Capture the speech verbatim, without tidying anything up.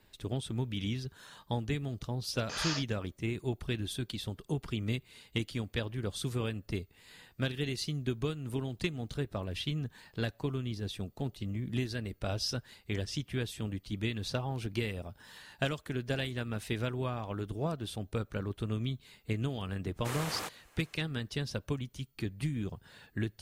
se mobilise en démontrant sa solidarité auprès de ceux qui sont opprimés et qui ont perdu leur souveraineté. Malgré les signes de bonne volonté montrés par la Chine, la colonisation continue, les années passent et la situation du Tibet ne s'arrange guère. Alors que le Dalai Lama fait valoir le droit de son peuple à l'autonomie et non à l'indépendance, Pékin maintient sa politique dure. Le